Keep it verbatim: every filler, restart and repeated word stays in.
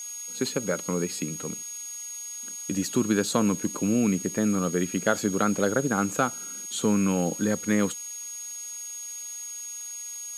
se si avvertono dei sintomi. I disturbi del sonno più comuni che tendono a verificarsi durante la gravidanza sono le apnee